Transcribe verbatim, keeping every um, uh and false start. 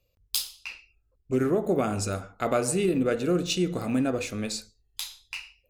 Buri rw'okubanza abazaire nibagira orukiiko hamwe n'abashomesa.